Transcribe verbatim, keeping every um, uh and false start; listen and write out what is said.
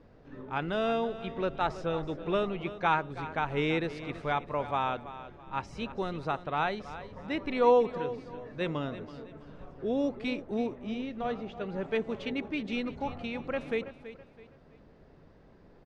a não implantação do plano de cargos e carreiras, que foi aprovado há cinco anos atrás, dentre outras demandas. O que, o, e nós estamos repercutindo e pedindo com que o prefeito